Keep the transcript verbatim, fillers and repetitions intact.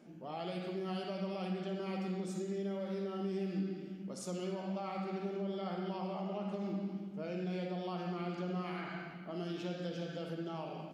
وعليكم يا عباد الله بجماعة المسلمين وإمامهم والسمع والطاعة لمن ولاه الله أمركم، فإن يد الله مع الجماعة، ومن شد شد في النار.